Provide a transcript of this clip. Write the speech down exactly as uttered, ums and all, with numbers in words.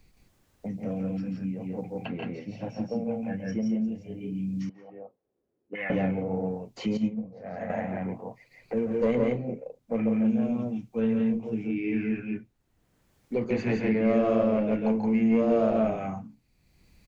Entonces yo como que sí estás como agradeciendo ese inicio de algo chido, o sea, algo, pero él por lo menos pueden conseguir lo que se sería la comida